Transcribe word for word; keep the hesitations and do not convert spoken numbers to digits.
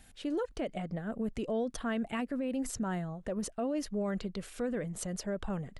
She looked at Edna with the old-time aggravating smile that was always warranted to further incense her opponent.